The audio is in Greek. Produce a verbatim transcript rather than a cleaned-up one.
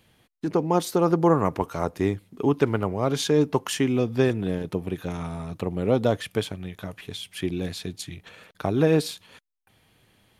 Και το μάτς τώρα δεν μπορώ να πω κάτι. Ούτε εμένα μου άρεσε. Το ξύλο δεν το βρήκα τρομερό. Εντάξει, πέσανε κάποιες ψηλές έτσι καλές.